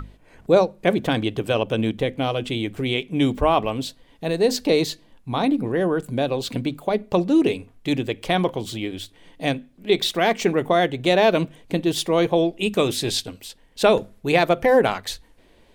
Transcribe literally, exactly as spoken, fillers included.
Well, every time you develop a new technology, you create new problems, and in this case, mining rare earth metals can be quite polluting due to the chemicals used, and the extraction required to get at them can destroy whole ecosystems. So, we have a paradox.